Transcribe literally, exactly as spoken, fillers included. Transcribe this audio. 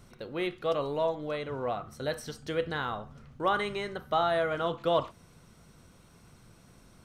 that we've got a long way to run. So let's just do it now. Running in the fire and oh god.